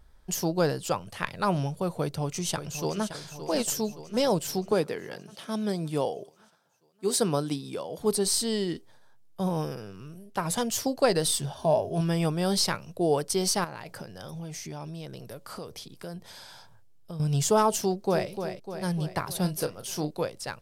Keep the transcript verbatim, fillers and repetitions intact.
出柜的状态，那我们会回头去想说，那会出没有出柜的人，他们有有什么理由，或者是嗯，打算出柜的时候，我们有没有想过接下来可能会需要面临的课题跟嗯、呃，你说要出柜，那你打算怎么出柜？这样